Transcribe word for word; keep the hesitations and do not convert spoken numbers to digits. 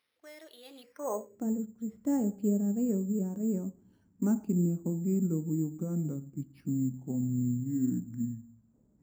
Pa lutwe taya pyera aryo wiye aryo ma kinikogi i lobo Uganda pi cung i kom ngiyegi.